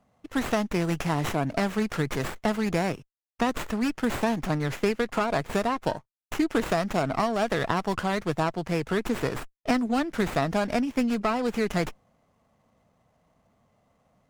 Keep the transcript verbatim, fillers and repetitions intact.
three percent daily cash on every purchase every day. That's three percent on your favorite products at Apple, two percent on all other Apple Card with Apple Pay purchases, and one percent on anything you buy with your Titanium